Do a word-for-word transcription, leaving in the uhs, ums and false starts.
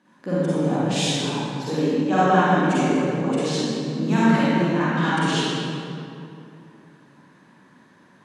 更重要的是啊，所以要让他们觉得我就是你，你要肯定他，他就是你。